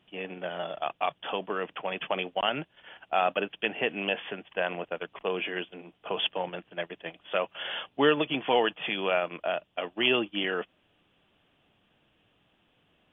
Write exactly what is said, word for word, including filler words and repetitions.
in uh, October of twenty twenty-one, uh, but it's been hit and miss since then with other closures and postponements and everything. So we're looking forward to um, a, a real year